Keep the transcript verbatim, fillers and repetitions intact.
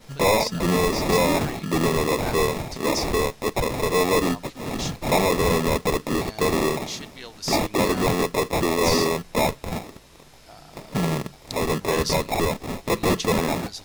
As